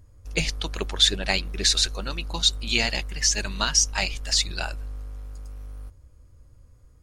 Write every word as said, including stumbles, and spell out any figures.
Esto proporcionará ingresos económicos y hará crecer más a esta ciudad.